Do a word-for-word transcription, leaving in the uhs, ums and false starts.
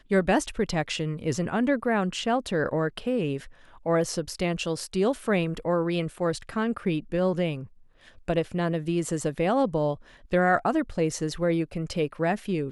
Your best protection is an underground shelter or cave, or a substantial steel-framed or reinforced concrete building. But if none of these is available, there are other places where you can take refuge.